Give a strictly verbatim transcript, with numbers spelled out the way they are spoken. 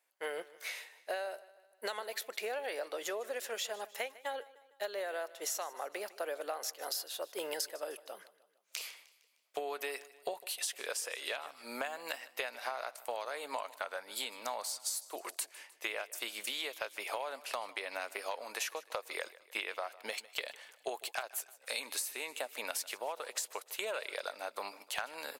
Mm. Eh, när man exporterar el då, gör vi det för att tjäna pengar eller är det att vi samarbetar över landsgränser så att ingen ska vara utan? Både och skulle jag säga, men den här att vara i marknaden gynnar oss stort. Det är att vi vet att vi har en plan B när vi har underskott av el, det är värt mycket. Och att industrin kan finnas kvar och exportera elen när de kan